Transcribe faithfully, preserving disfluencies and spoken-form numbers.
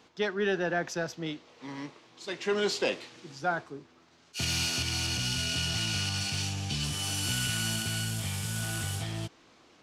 Get rid of that excess meat. Mm-hmm. It's like trimming a steak. Exactly.